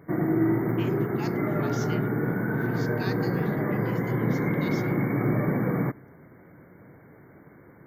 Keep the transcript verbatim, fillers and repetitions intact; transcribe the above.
El ducat va ser confiscat en els dominis de la Santa Seu.